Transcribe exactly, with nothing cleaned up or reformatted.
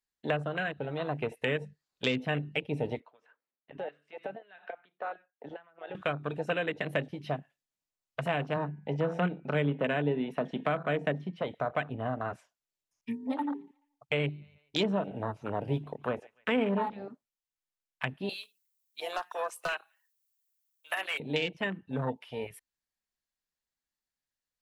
la zona de Colombia en la que estés, le echan X o Y cosa. Entonces, si estás en la capital, es la más maluca, porque solo le echan salchicha. O sea, ya, ellos son re literales y salchipapa es salchicha y papa y nada más. Ok, y eso no es no es rico, pues. Pero Claro. aquí y en la costa, dale, le echan lo que es.